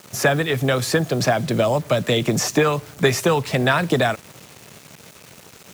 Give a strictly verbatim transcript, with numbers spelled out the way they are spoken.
Seven, if no symptoms have developed, but they can still, they still cannot get out